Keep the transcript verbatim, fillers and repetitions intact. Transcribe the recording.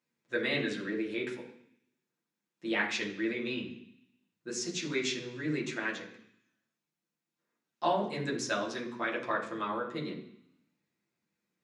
The man is really hateful. The action really mean. The situation really tragic. All in themselves and quite apart from our opinion.